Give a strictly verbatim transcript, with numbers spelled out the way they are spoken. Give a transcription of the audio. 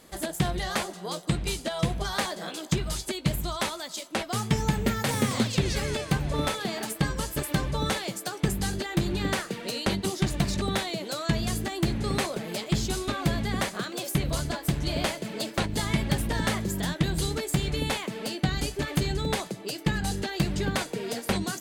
Заставлял водку пить до упада. Ну чего ж тебе, сволочь, от него было надо? Очень жаль не тобой расставаться с тобой. Стал ты стар для меня и не дружишь с башкой. Ну а я, знай, не дура, я еще молода. А мне всего двадцать лет, не хватает достать. Ставлю зубы себе и парик натяну, и в короткой юбчонке я с ума